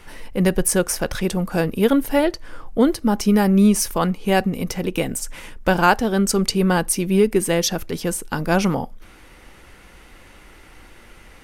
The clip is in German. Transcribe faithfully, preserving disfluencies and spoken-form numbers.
in der Bezirksvertretung Köln-Ehrenfeld und Martina Nies von Herdenintelligenz, Beraterin zum Thema zivilgesellschaftliches Engagement.